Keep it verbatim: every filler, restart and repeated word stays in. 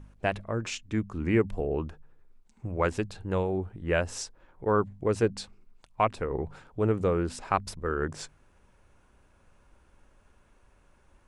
that Archduke Leopold, was it no, yes, or was it Otto, one of those Habsburgs?